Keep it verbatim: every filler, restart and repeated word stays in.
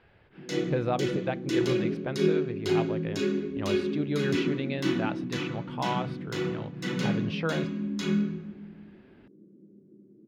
because obviously that can get really expensive. If you have like a, you know, a studio you're shooting in, that's additional cost, or, you know, have insurance.